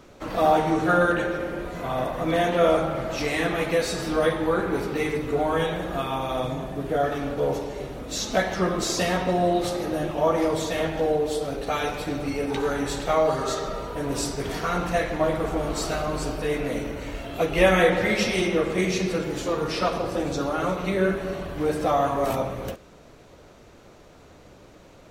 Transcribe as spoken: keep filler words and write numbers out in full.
Uh, you heard uh, Amanda Jam, I guess is the right word, with David Gorin um, regarding both spectrum samples and then audio samples uh, tied to the, uh, the various towers and this, the contact microphone sounds that they made. Again, I appreciate your patience as we sort of shuffle things around here with our uh,